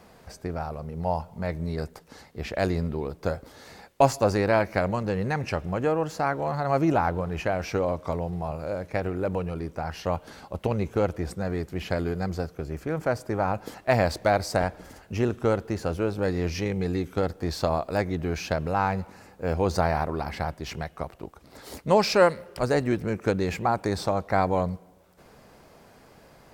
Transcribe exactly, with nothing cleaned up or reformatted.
fesztivál, ami ma megnyílt és elindult. Azt azért el kell mondani, hogy nem csak Magyarországon, hanem a világon is első alkalommal kerül lebonyolításra a Tony Curtis nevét viselő nemzetközi filmfesztivál. Ehhez persze Jill Curtis, az özvegy, és Jamie Lee Curtis, a legidősebb lány hozzájárulását is megkaptuk. Nos, az együttműködés Máté Szalkával